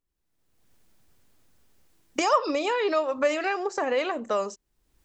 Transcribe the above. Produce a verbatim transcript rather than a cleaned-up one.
Dios mío, y no pedí una mozzarella entonces.